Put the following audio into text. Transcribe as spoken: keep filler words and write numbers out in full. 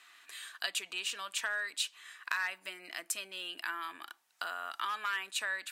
a traditional church. I've been attending um, an online church